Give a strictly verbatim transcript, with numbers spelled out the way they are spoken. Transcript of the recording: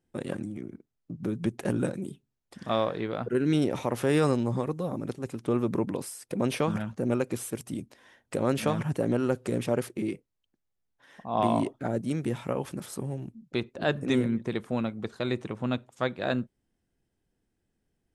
يعني ب- بتقلقني. اه، ايه بقى؟ ريلمي حرفيا النهارده عملت لك ال اتناشر برو بلس، كمان شهر تمام. هتعمل لك ال تلتاشر، كمان شهر تمام. هتعمل لك مش عارف ايه. بي اه، قاعدين بيحرقوا في نفسهم. الدنيا بتقدم تليفونك، بتخلي تليفونك فجأة